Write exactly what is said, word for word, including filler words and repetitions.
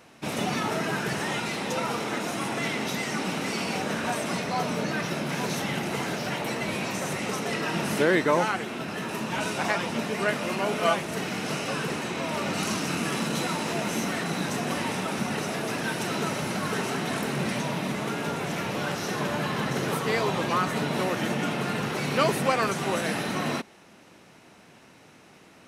There you go. I had to keep the remote up. The scale of a monster Georgia. No sweat on his forehead.